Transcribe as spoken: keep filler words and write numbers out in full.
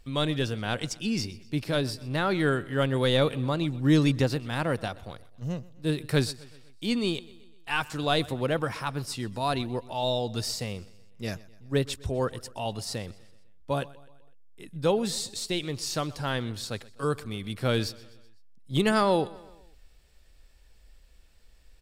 money doesn't matter. It's easy because now you're you're on your way out, and money really doesn't matter at that point. Because mm-hmm. in the afterlife or whatever happens to your body, we're all the same. Yeah, rich, poor, it's all the same. But those statements sometimes like irk me because you know how